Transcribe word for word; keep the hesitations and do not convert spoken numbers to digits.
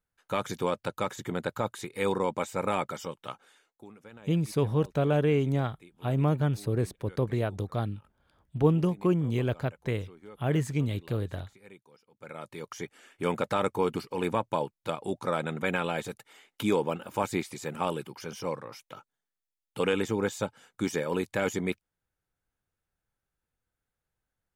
kaksituhattakaksikymmentäkaksi Euroopassa raakasota. ᱤᱧ ᱥᱚᱦᱚᱨ ᱛᱟᱞᱟᱨᱮ ᱤᱧᱟᱹᱜ ᱟᱭᱢᱟ ᱜᱟᱱ ᱥᱚᱨᱮᱥ ᱯᱚᱛᱚᱵ ᱨᱮᱭᱟᱜ ᱫᱚᱠᱟᱱ ᱵᱚᱱᱫᱚ ᱠᱚᱧ ᱧᱮᱞ ᱟᱠᱟᱫᱛᱮ ᱟᱹᱲᱤᱥᱜᱤᱧ ᱟᱹᱭᱠᱟᱹᱣᱮᱫᱟ᱾ Operaatioksi, jonka tarkoitus oli vapauttaa Ukrainan venäläiset Kiovan fasistisen hallituksen sorrosta. Todellisuudessa kyse oli täysimittaisesta